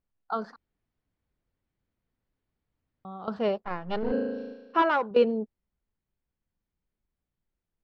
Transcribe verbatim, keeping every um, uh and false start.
โอเคอ๋อโอเคค่ะงั้นถ้าเราบิน